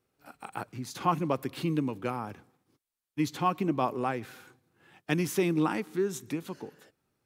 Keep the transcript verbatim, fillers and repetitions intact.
uh, he's talking about the kingdom of God. He's talking about life. And he's saying life is difficult.